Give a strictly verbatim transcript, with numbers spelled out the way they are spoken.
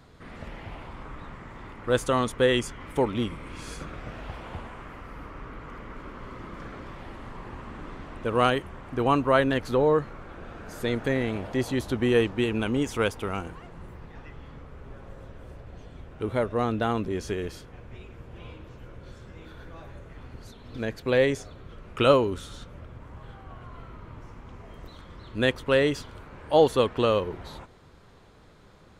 Restaurant space for ladies. The right, the one right next door, same thing. This used to be a Vietnamese restaurant. Look how run down this is. Next place, closed. Next place, also closed.